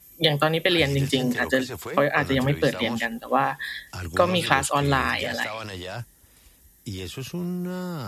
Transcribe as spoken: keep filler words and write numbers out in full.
อย่างตอนนี้ไปเรียนจริง ๆ อาจจะ เขาอาจจะยังไม่เปิดเรียนกัน แต่ว่าก็มีคลาสออนไลน์อะไร